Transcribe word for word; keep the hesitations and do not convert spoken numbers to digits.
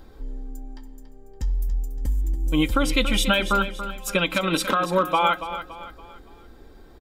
When you first get your sniper, it's going to come in this cardboard box.